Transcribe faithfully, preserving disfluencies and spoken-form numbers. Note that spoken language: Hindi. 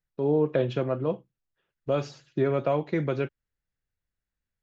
तो टेंशन मत लो। बस ये बताओ कि बजट